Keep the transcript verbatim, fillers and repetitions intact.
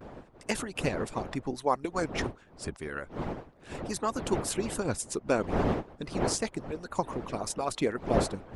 "Every care of Hartlepool's wonder, won't you?" said Vera. "His mother took three firsts at Birmingham, and he was second in the cockerel class last year at Gloucester.